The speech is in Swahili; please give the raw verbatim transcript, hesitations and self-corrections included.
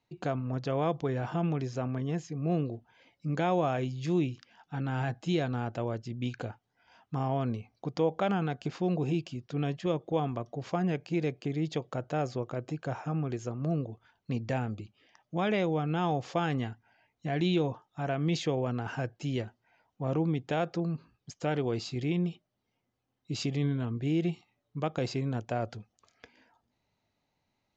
mojawapo ya amri za Mwenyezi Mungu, ingawa haijui ana hatia na atawajibika. Maoni. Kutokana na kifungu hiki, tunajua kwamba kufanya kile kilichokatazwa katika amri za Mungu ni dhambi. Wale wanaofanya yaliyoharamishwa wana hatia. Warumi tatu mstari wa ishirini, ishirini na mbili mpaka ishirini na tatu.